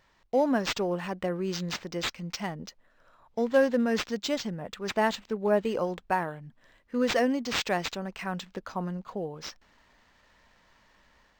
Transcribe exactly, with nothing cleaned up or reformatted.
Almost all had their reasons for discontent, although the most legitimate was that of the worthy old Baron, who was only distressed on account of the common cause.